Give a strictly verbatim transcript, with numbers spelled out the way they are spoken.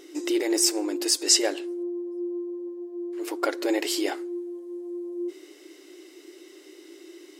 Sentir en este momento especial. Enfocar tu energía.